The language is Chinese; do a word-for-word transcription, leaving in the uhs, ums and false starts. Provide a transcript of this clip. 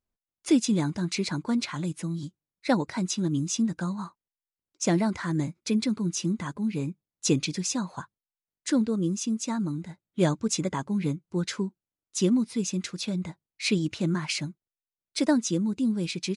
最近两档职场观察类综艺让我看清了明星的高傲，想让他们真正共情打工人，简直就笑话。众多明星加盟的了不起的打工人播出，节目最先出圈的是一片骂声。这档节目定位是职